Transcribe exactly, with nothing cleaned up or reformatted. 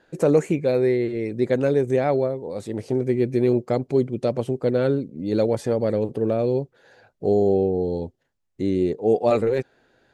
esta lógica de, de canales de agua, o sea, imagínate que tienes un campo y tú tapas un canal y el agua se va para otro lado, o, eh, o, o al revés.